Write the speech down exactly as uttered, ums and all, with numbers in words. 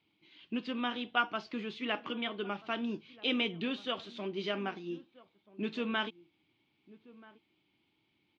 Ne te marie pas parce que je suis la première de ma famille et mes deux sœurs se sont déjà mariées. Ne te marie